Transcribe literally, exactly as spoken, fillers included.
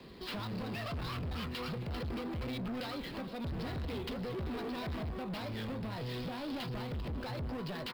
तेरी बुराई सब समझ जाते कि देख मचा है सब भाई ओ भाई भाई या भाई काय को जाए